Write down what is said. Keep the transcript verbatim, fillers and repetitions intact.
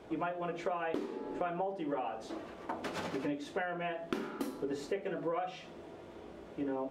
you might want to try, try multi-rods. You can experiment with a stick and a brush, you know.